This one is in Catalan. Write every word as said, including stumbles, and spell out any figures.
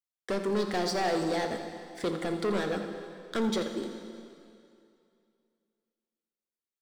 Tot una casa aïllada, fent cantonada, amb jardí.